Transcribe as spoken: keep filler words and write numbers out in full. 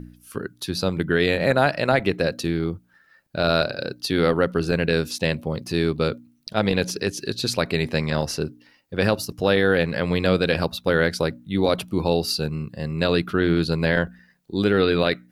for to some degree, and I and I get that too, uh, to a representative standpoint too. But I mean, it's it's it's just like anything else. It, if it helps the player, and, and we know that it helps player X, like you watch Pujols and and Nelly Cruz, and they're literally like